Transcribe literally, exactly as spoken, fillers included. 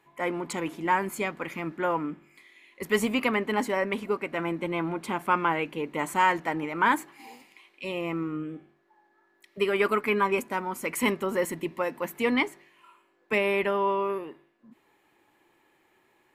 hay mucha vigilancia, por ejemplo, específicamente en la Ciudad de México, que también tiene mucha fama de que te asaltan y demás. Eh, digo, yo creo que nadie estamos exentos de ese tipo de cuestiones, pero